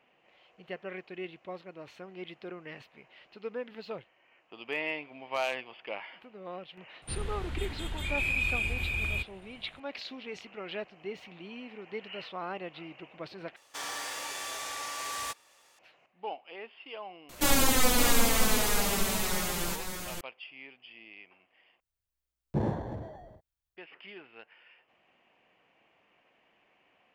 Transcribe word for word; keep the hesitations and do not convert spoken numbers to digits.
Interpretaria de Pós-Graduação e Editora Unesp. Tudo bem, professor? Tudo bem, como vai, Oscar? Tudo ótimo. Senhor Mauro, eu queria que o senhor contasse inicialmente para o nosso ouvinte como é que surge esse projeto desse livro dentro da sua área de preocupações acadêmicas. Bom, esse é um... a partir de pesquisa